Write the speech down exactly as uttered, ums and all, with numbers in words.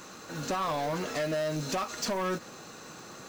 down, and then duck toward